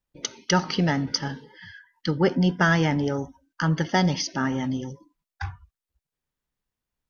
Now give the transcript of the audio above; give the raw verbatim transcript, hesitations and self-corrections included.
Documenta, the Whitney Biennial and the Venice Biennial.